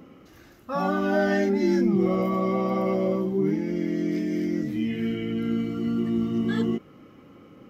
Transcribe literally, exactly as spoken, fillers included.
I'm in love with you.